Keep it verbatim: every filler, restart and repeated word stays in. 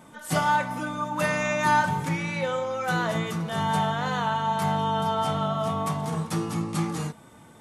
Talk the way I feel right now.